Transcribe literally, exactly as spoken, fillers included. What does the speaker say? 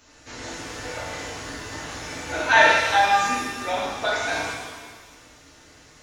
Hi, I'm Aziz from Pakistan.